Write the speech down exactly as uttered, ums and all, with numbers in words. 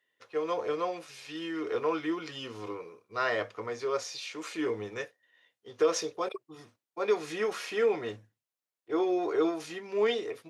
Porque eu não eu não vi eu não li o livro na época, mas eu assisti o filme, né. Então, assim, quando eu quando eu vi o filme, eu eu vi mui